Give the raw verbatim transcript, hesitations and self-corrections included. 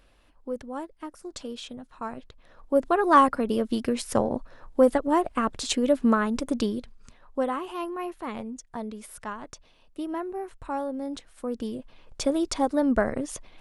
With what exultation of heart, with what alacrity of eager soul, with what aptitude of mind to the deed, would I hang my friend, Undy Scott, the Member of Parliament for the Tillietudlem Burghs,